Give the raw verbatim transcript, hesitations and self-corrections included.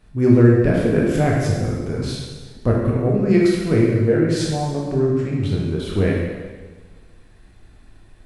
We learn definite facts about this, but could only explain a very small number of dreams in this way.